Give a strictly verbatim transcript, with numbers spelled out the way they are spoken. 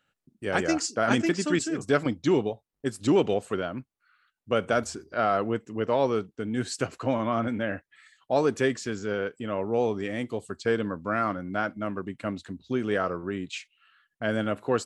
Yeah, I yeah. think. I mean, I fifty-three. So it's definitely doable. It's doable for them, but that's uh, with with all the the new stuff going on in there. All it takes is a you know a roll of the ankle for Tatum or Brown, and that number becomes completely out of reach. And then, of course,